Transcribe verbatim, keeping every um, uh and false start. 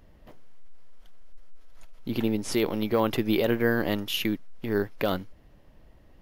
You can even see it when you go into the editor and shoot your gun.